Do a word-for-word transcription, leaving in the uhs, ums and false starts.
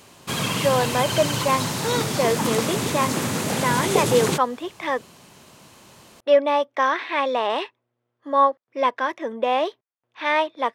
Rồi mới tin rằng, sự hiểu biết rằng nó là điều không thiết thực. Điều này có hai lẽ. Một là có Thượng Đế, hai là